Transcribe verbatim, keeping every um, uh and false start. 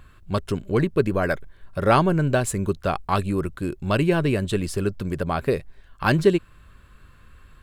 மற்றும் ஒளிப்பதிவாளர் ராமநந்தா செங்குத்தா ஆகியோருக்கு மரியாதை அஞ்சலி செலுத்தும் விதமாக அஞ்சலி